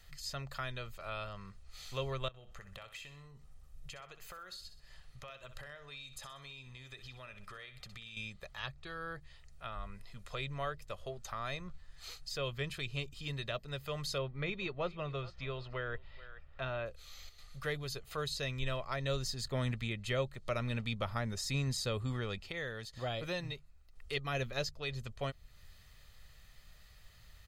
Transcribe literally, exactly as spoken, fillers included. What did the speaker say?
some kind of um, lower-level production job at first, but apparently Tommy knew that he wanted Greg to be the actor um, who played Mark the whole time. So eventually he, he ended up in the film. So maybe it was one of those deals where uh, Greg was at first saying, you know, I know this is going to be a joke, but I'm going to be behind the scenes, so who really cares? Right. But then it might have escalated to the point